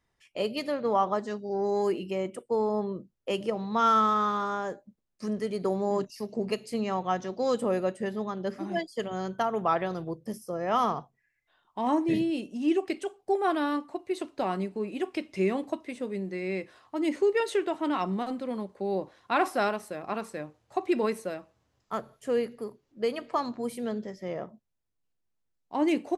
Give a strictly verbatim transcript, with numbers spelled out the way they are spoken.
애기들도 와가지고 이게 조금 애기 엄마 분들이 너무 음. 주 고객층이어가지고 저희가 죄송한데 아이, 흡연실은 따로 마련을 못했어요. 아니, 이렇게 조그만한 커피숍도 아니고, 이렇게 대형 커피숍인데, 아니, 흡연실도 하나 안 만들어 놓고, 알았어요, 알았어요, 알았어요. 커피 뭐 있어요? 아, 저희 그 메뉴판 보시면 되세요. 아니,